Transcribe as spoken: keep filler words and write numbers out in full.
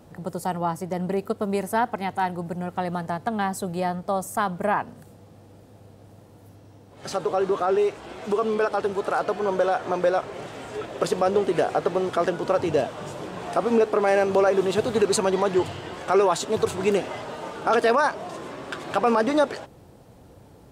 keputusan wasit. Dan berikut pemirsa pernyataan Gubernur Kalimantan Tengah Sugianto Sabran. Satu kali dua kali bukan membela Kalteng Putra ataupun membela membela Persib Bandung tidak ataupun Kalteng Putra tidak. Tapi melihat permainan bola Indonesia itu tidak bisa maju-maju kalau wasitnya terus begini. Ah, kecewa. Kapan majunya?